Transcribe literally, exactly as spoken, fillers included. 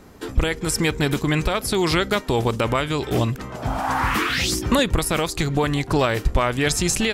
Проектно-сметная документация уже готова, добавил он. Ну и про саровских Бонни и Клайд. По версии следствия,